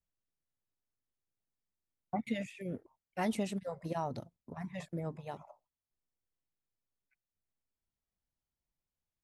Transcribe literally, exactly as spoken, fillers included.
完全是完全是没有必要的，完全是没有必要。